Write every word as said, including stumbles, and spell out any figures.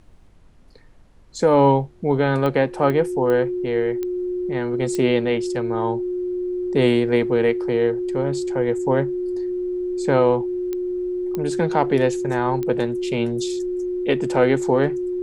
So we're going to look at target four here, and we can see in the H T M L they labeled it clear to us, target four. So I'm just going to copy this for now, but then change it to target four.